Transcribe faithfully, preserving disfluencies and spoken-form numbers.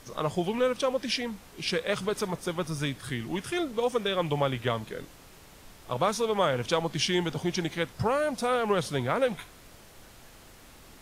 אנחנו עוברים ל-אלף תשע מאות תשעים, שאיך בעצם הצוות הזה התחיל. הוא התחיל באופן די רנדומלי גם כן. ארבעה עשר במאי אלף תשע מאות תשעים בתוכנית שנקראת Prime Time Wrestling. היה להם